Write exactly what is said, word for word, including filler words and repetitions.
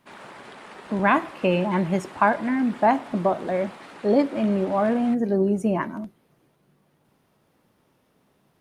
Rathke and his partner Beth Butler live in New Orleans, Louisiana.